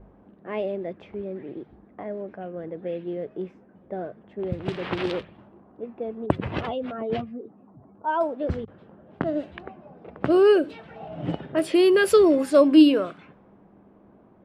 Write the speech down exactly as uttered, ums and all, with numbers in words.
I am the children. I will cover the video. Is the children in the video? Look at me. I my lovely. Oh, look me. 嗯，而且那是无手臂嘛。